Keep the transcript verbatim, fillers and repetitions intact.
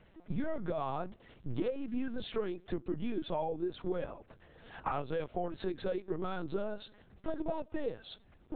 your God gave you the strength to produce all this wealth. Isaiah forty-six eight reminds us, think about this.